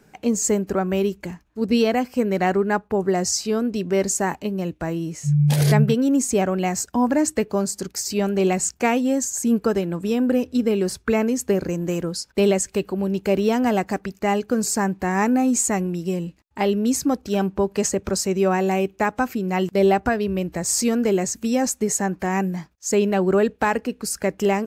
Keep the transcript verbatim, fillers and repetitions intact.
en Centroamérica pudiera generar una población diversa en el país. También iniciaron las obras de construcción de las calles cinco de noviembre y de los planes de renderos, de las que comunicarían a la capital con Santa Ana y San Miguel, al mismo tiempo que se procedió a la etapa final de la pavimentación de las vías de Santa Ana. Se inauguró el Parque Cuscatlán